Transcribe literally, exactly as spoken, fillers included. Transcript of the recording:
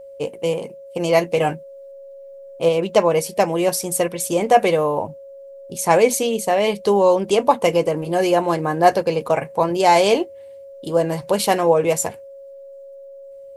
del general Perón. Eh, Evita, pobrecita, murió sin ser presidenta, pero Isabel sí, Isabel estuvo un tiempo hasta que terminó, digamos, el mandato que le correspondía a él, y bueno, después ya no volvió a ser.